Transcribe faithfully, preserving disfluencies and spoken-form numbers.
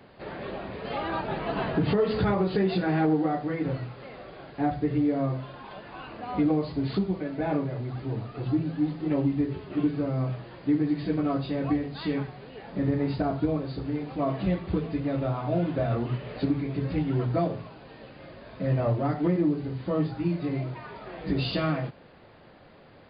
The first conversation I had with Rock Raider after he uh, he lost the Superman battle that we fought, because we, we you know we did it was uh, the Music Seminar Championship, and then they stopped doing it. So me and Clark Kent put together our own battle so we can continue it going. And uh, Rock Raider was the first D J to shine.